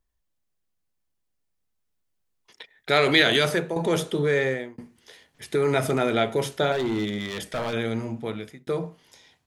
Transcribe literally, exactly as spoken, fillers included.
Claro, mira, yo hace poco estuve, estuve en una zona de la costa y estaba en un pueblecito